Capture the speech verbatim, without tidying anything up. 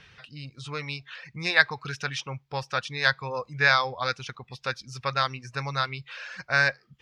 i złymi, nie jako krystaliczną postać, nie jako ideał, ale też jako postać z wadami, z demonami.